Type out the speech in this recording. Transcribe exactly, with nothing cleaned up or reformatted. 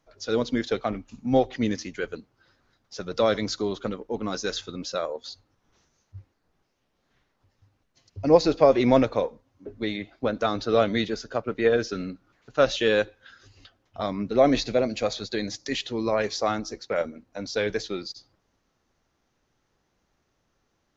So they want to move to a kind of more community-driven. So the diving schools kind of organize this for themselves. And also as part of eMonocop, we went down to Lyme Regis a couple of years, and the first year, um, the Lyme Regis Development Trust was doing this digital live science experiment. And so this was